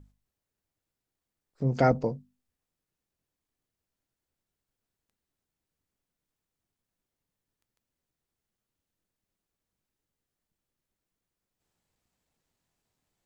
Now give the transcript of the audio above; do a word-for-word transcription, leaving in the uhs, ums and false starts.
Un capo.